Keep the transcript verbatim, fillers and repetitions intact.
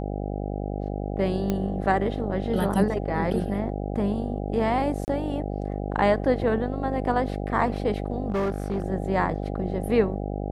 Tem várias lojas lá, lá legais, tudo. Né? Tem. E é isso aí. Aí eu tô de olho numa daquelas caixas com doces asiáticos, já viu?